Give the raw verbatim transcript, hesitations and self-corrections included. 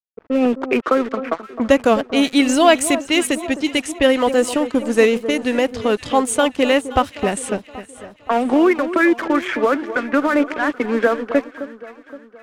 Mmh, école d'enfants. D'accord et ils ont accepté cette petite expérimentation que vous avez fait de mettre trente-cinq élèves par classe? En gros, ils n'ont pas eu trop le choix, nous sommes devant les classes et nous avons presque